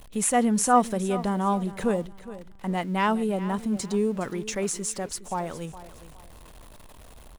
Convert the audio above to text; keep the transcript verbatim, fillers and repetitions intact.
He said himself that he had done all he could, and that now he had nothing to do but retrace his steps quietly.